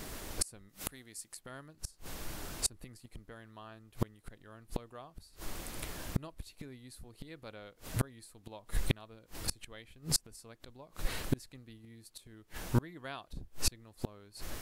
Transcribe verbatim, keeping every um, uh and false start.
some previous experiments, some things you can bear in mind when you create your own flow graphs. Not particularly useful here, but a very useful block in other situations, the selector block. This can be used to reroute signal flows